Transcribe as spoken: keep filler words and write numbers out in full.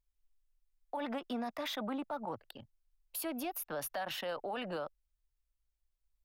Ольга и Наташа были погодки. Все детство старшая Ольга